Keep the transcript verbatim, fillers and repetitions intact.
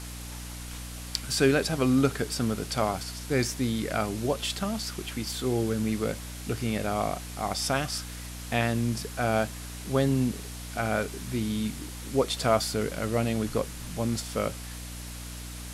So let's have a look at some of the tasks. There's the uh, watch task, which we saw when we were looking at our, our S A S, and uh, when uh, the watch tasks are, are running, we've got ones for